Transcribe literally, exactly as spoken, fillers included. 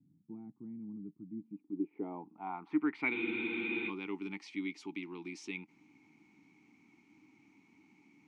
Black Rain and one of the producers for the show. I'm super excited to know that over the next few weeks we'll be releasing